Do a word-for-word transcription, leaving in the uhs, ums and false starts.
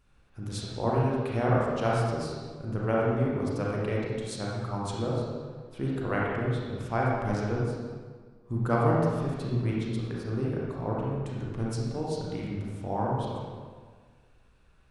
and the subordinate care of justice and the revenue was delegated to seven consulars, three correctors, and five presidents, who governed the fifteen regions of Italy according to the principles and even the forms of